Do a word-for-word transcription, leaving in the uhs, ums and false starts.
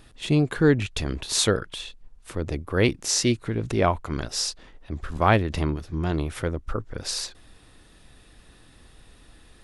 She encouraged him to search for the great secret of the alchemists and provided him with money for the purpose.